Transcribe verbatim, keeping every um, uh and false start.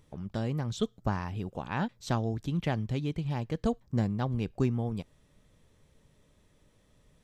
động tới năng suất và hiệu quả sau chiến tranh thế giới thứ hai kết thúc, nền nông nghiệp quy mô nhỏ